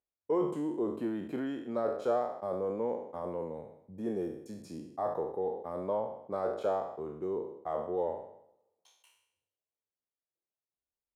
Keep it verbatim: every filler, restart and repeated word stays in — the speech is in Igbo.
Otu okirikiri na-acha anụnụ anụnụ dị n'etiti akụkụ anọ na-acha odo abụọ.